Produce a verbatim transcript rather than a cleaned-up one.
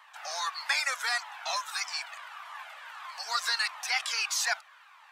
Our main event of the evening. More than a decade separated.